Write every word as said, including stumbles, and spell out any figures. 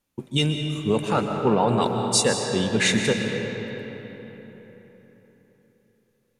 因河畔不老脑县的一个市镇。